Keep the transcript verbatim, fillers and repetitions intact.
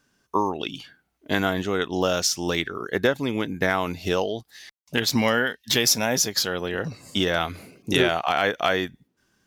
early, and I enjoyed it less later. It definitely went downhill. There's more Jason Isaacs earlier. Yeah, yeah. I, I